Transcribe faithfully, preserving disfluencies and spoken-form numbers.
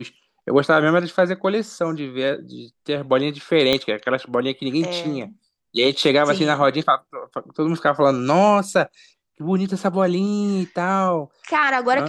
Eu gostava mesmo era de fazer coleção, de ver, de ter as bolinhas diferentes, que era aquelas bolinhas que ninguém É, tinha. E aí a gente chegava assim na sim. rodinha e falava- todo mundo ficava falando, nossa, que bonita essa bolinha e tal. Cara, agora Hã? que